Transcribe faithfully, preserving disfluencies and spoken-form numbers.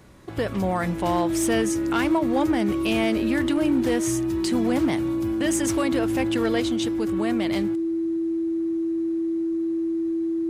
A bit more involved, says, I'm a woman and you're doing this to women. This is going to affect your relationship with women, and